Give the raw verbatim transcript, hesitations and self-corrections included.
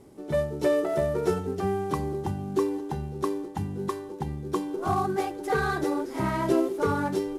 Old MacDonald had a farm.